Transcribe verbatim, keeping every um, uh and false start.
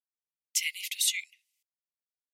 Tandeftersyn.